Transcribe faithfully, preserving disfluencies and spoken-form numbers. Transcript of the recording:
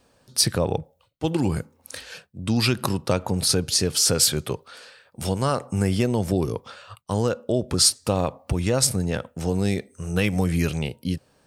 Цікаво. По-друге, дуже крута концепція Всесвіту. Вона не є новою, але опис та пояснення, вони неймовірні. І